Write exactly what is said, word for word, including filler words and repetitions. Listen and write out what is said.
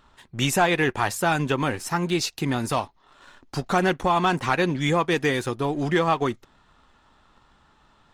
미사일을 발사한 점을 상기시키면서 북한을 포함한 다른 위협에 대해서도 우려하고 있다.